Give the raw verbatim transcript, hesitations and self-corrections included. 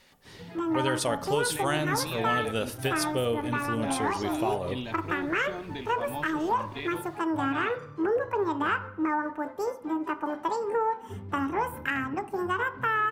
Whether it's our close friends or one of the Fitspo influencers we follow. Pertama, rebus air, masukkan garam, bumbu penyedap, bawang putih, dan tepung terigu. Terus aduk hingga rata.